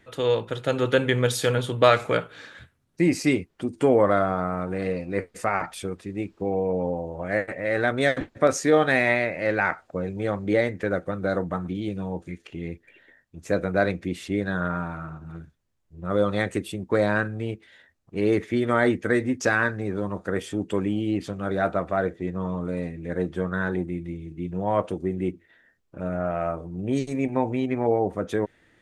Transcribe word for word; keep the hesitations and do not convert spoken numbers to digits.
fatto per tanto tempo immersione subacquea. Sì, sì, tuttora le, le faccio, ti dico, è, è la mia passione è, è l'acqua, è il mio ambiente da quando ero bambino, che, che ho iniziato ad andare in piscina, non avevo neanche cinque anni e fino ai tredici anni sono cresciuto lì, sono arrivato a fare fino alle le regionali di, di- di nuoto, quindi eh, minimo, minimo facevo